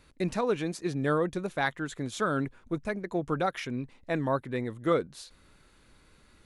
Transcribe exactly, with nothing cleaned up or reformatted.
Intelligence is narrowed to the factors concerned with technical production and marketing of goods.